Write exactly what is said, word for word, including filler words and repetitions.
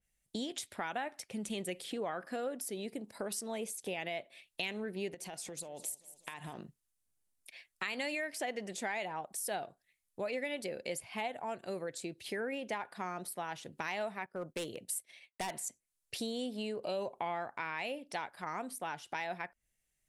Each product contains a Q R code so you can personally scan it and review the test results at home. I know you're excited to try it out, so what you're going to do is head on over to puori.com slash biohackerbabes. That's P U O R I dot com slash biohacker.